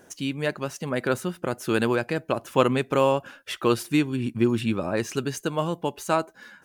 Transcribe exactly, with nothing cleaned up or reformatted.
s tím, jak vlastně Microsoft pracuje, nebo jaké platformy pro školství využívá. Jestli byste mohl popsat